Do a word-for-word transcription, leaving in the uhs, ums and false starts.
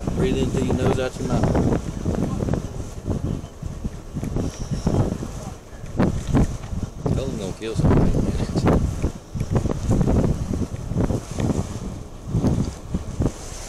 Breathe in through your nose, out your mouth. Tell them gonna kill somebody in a minute.